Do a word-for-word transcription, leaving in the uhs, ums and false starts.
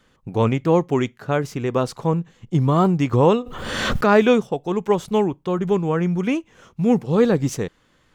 গণিতৰ পৰীক্ষাৰ চিলেবাছখন ইমান দীঘল। কাইলৈ সকলো প্ৰশ্নৰ উত্তৰ দিব নোৱাৰিম বুলি মোৰ ভয় লাগিছে।